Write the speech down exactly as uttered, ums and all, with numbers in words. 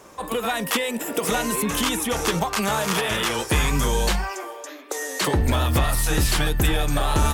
Doppelreim King, doch landest im Kies wie auf dem Hockenheimring. Hey yo Ingo, guck mal was ich mit dir mach.